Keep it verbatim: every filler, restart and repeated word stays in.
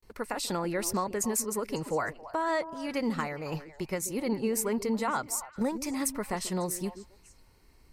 The professional your small business was looking for. But you didn't hire me because you didn't use LinkedIn Jobs. LinkedIn has professionals you